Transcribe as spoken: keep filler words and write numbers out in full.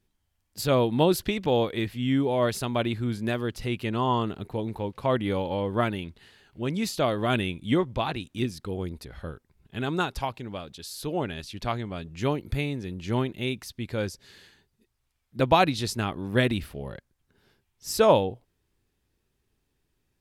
So most people, if you are somebody who's never taken on a quote unquote cardio or running, when you start running, your body is going to hurt. And I'm not talking about just soreness. You're talking about joint pains and joint aches because the body's just not ready for it. So